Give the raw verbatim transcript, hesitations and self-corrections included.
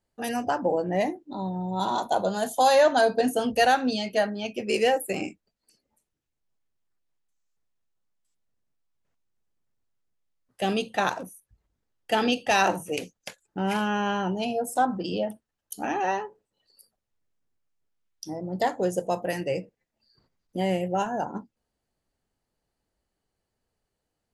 Também não tá boa, né? Ah, tá bom. Não é só eu, não. Eu pensando que era a minha, que é a minha que vive assim. Kamikaze. Kamikaze. Ah, nem eu sabia. É, é muita coisa para aprender. É, vai lá.